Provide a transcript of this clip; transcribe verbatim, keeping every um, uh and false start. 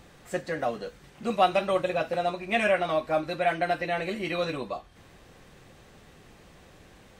Set ഉണ്ടാവും. ഇത് ഇതും പന്ത്രണ്ട് തൊട്ടിൽ കത്തുന്ന നമുക്ക് ഇങ്ങനെ ഒരെണ്ണം നോക്കാം. ഇതിപ്പോ രണ്ടെണ്ണത്തിനാണെങ്കിൽ ഇരുപത് രൂപ.